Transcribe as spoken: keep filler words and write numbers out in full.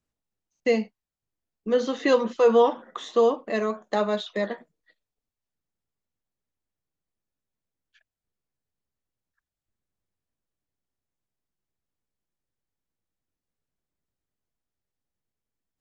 sim. Mas o filme foi bom, gostou, era o que estava à espera.